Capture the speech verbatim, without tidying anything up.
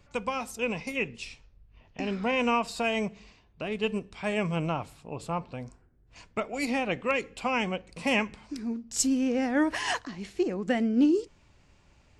the bus in a hedge and ran off saying they didn't pay him enough or something. But we had a great time at camp. Oh dear, I feel the need